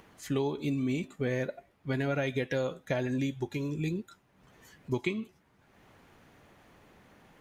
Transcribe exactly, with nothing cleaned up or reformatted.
flow in Make where whenever I get a Calendly booking link, booking,